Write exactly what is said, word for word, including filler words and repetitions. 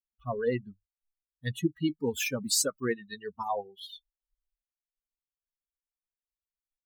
paredu, and two peoples shall be separated in your bowels.